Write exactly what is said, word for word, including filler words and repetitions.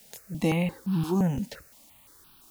de vânt.